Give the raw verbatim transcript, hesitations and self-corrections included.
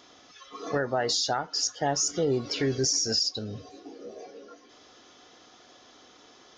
whereby shocks cascade through the system.